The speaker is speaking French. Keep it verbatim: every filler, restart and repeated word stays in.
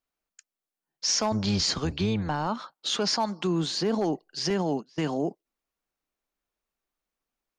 cent dix rue Guillemard, soixante-douze, zéro zéro zéro